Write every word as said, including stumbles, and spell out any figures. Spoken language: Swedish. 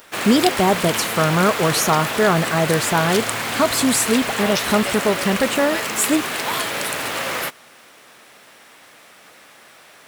Need a bed that's firmer or softer on either side? Helps you sleep at a comfortable temperature? Sleep